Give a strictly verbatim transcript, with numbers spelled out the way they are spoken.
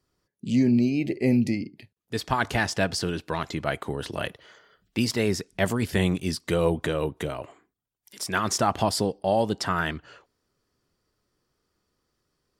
You need Indeed. This podcast episode is brought to you by Coors Light. These days, everything is go, go, go. It's nonstop hustle all the time.